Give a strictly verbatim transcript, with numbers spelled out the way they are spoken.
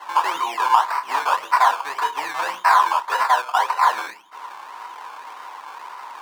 Kollege Max über die Kreismittel Wilhelm Ernst deshalb als Hallo.